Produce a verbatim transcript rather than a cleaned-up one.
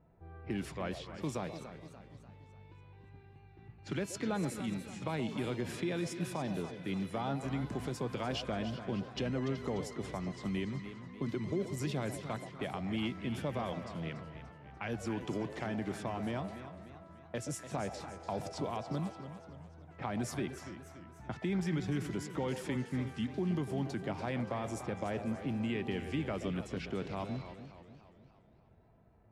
hilfreich zur Seite. Zuletzt gelang es ihnen, zwei ihrer gefährlichsten Feinde, den wahnsinnigen Professor Dreistein und General Ghost, gefangen zu nehmen und im Hochsicherheitstrakt der Armee in Verwahrung zu nehmen. Also droht keine Gefahr mehr? Es ist Zeit, aufzuatmen? Keineswegs. Nachdem sie mit Hilfe des Goldfinken die unbewohnte Geheimbasis der beiden in Nähe der Vega-Sonne zerstört haben,